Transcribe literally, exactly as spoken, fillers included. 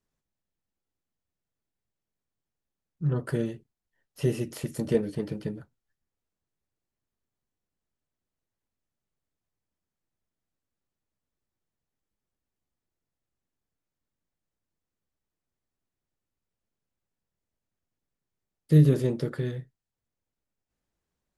Ok. Sí, sí, sí, te entiendo, sí, te entiendo. Sí, yo siento que,